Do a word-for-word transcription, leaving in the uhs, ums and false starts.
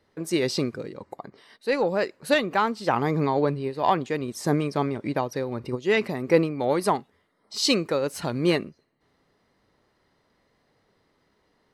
跟自己的性格有关，所以我会，所以你刚刚讲那个很好的问题说，哦，你觉得你生命中没有遇到这个问题，我觉得可能跟你某一种性格层面